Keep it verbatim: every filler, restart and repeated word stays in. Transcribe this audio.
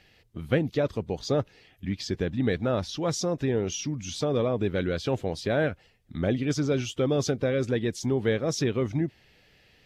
vingt-quatre pour cent, lui qui s'établit maintenant à soixante et un sous du cent dollars d'évaluation foncière. Malgré ces ajustements, Sainte-Thérèse-de-la-Gatineau verra ses revenus